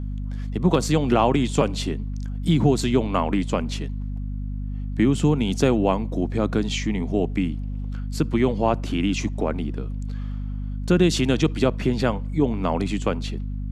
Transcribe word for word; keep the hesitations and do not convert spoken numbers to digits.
你不管是用劳力赚钱，亦或是用脑力赚钱。比如说你在玩股票跟虚拟货币，是不用花体力去管理的。这类型的就比较偏向用脑力去赚钱。